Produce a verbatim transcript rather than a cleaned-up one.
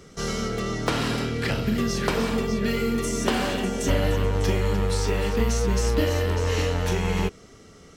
Капли срубится, где ты все весь на свет.